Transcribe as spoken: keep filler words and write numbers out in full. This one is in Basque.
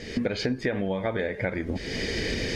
presentzia mugagabea ekarri du.